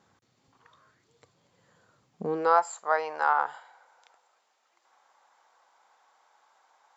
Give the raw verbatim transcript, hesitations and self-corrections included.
у нас война